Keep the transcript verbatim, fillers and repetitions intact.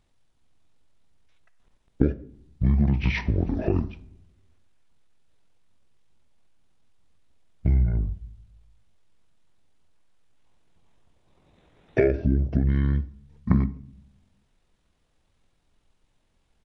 あ、目暮自治区まで、はい。うん。あ、本当に。え、